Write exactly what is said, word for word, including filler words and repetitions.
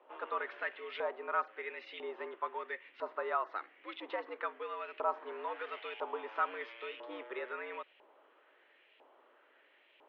который, кстати, уже один раз переносили из-за непогоды, состоялся. Пусть участников было в этот раз немного, зато это были самые стойкие и преданные ему.